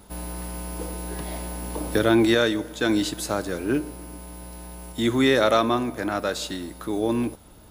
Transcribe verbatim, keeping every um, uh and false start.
열왕기하 육 장 이십사 절. 이후에 아람 왕 벤하닷이 그 온